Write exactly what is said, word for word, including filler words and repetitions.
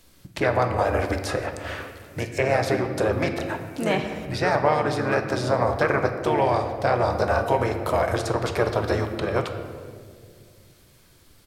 one-liner-vitsejä, niin eihän se juttele mitään. Ne. Niin sehän vaan oli silleen, että se sanoo tervetuloa, täällä on tänään komiikkaa, ja sitten se rupesi kertoa niitä juttuja, jotka